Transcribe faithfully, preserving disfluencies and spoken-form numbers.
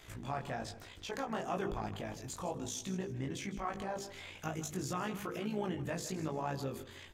podcast. Check out my other podcast. It's called the Student Ministry Podcast. Uh, it's designed for anyone investing in the lives of